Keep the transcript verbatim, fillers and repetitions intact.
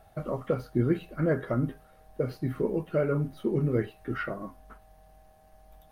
Hat auch das Gericht anerkannt, dass die Verurteilung zu Unrecht geschah.